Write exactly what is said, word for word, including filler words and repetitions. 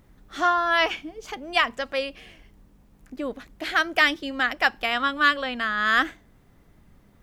ฮายฉันอยากจะไปอยู่ท่ามกลางหิมะกับแกมากๆเลยนะ